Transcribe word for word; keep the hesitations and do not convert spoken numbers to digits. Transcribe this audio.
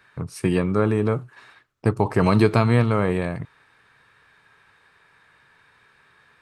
Siguiendo el hilo de Pokémon, yo también lo veía.